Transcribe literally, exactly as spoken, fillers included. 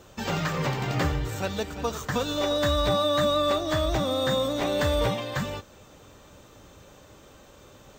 خلک پخپلو